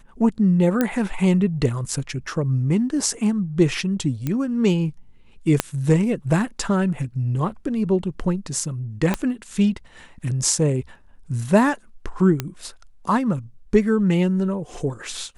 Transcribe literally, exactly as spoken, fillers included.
would never have handed down such a tremendous ambition to you and me if they at that time had not been able to point to some definite feat and say, that proves I'm a bigger man than a horse.